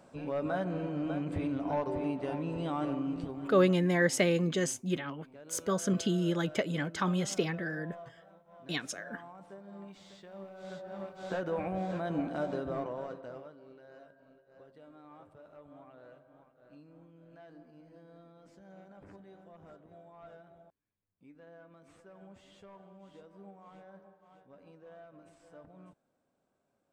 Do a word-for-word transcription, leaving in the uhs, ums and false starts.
Going in there saying, just, you know, spill some tea, like, t- you know, tell me a standard answer.